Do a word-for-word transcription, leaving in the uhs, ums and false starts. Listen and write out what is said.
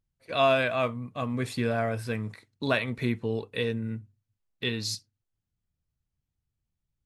I, I'm I'm with you there. I think letting people in is